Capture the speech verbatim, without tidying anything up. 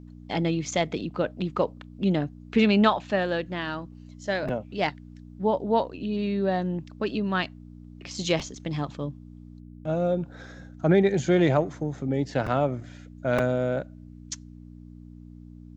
I know you've said that you've got you've got you know presumably not furloughed now. So no. yeah, what what you um what you might suggest that's been helpful? Um, I mean, it was really helpful for me to have uh,